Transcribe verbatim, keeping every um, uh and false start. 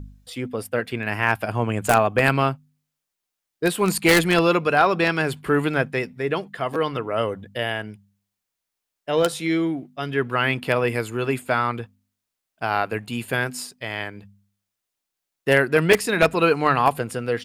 L S U plus thirteen and a half at home against Alabama. This one scares me a little, but Alabama has proven that they, they don't cover on the road. And L S U under Brian Kelly has really found uh, their defense, and they're they're mixing it up a little bit more on offense, and they're